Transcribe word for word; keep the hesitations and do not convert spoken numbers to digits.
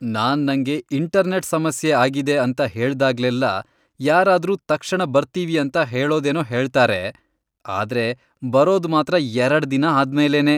ನಾನ್ ನಂಗೆ ಇಂಟರ್ನೆಟ್ ಸಮಸ್ಯೆ ಆಗಿದೆ ಅಂತ ಹೇಳ್ದಾಗ್ಲೆಲ್ಲ ಯಾರಾದ್ರೂ ತಕ್ಷಣ ಬರ್ತೀವಿ ಅಂತ ಹೇಳೋದೇನೋ ಹೇಳ್ತಾರೆ, ಆದ್ರೆ ಬರೋದ್ ಮಾತ್ರ ಎರಡ್ ದಿನ ಆದ್ಮೇಲೇನೇ.